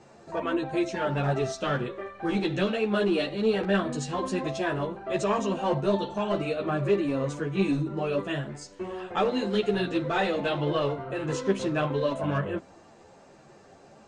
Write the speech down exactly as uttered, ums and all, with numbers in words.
About my new Patreon that I just started, where you can donate money at any amount to help save the channel. It's also helped build the quality of my videos for you, loyal fans. I will leave a link in the bio down below, and the description down below from our